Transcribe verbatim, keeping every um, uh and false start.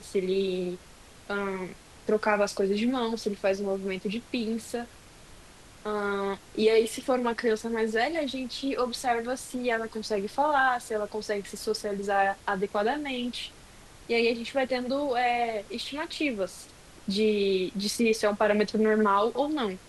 se ele hã, trocava as coisas de mão, se ele faz um movimento de pinça. Hã, e aí se for uma criança mais velha, a gente observa se ela consegue falar, se ela consegue se socializar adequadamente. E aí a gente vai tendo, eh, estimativas de de se isso é um parâmetro normal ou não.